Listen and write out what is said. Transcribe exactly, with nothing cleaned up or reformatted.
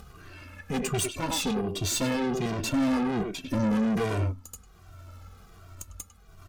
It was possible to sail the entire route in one go.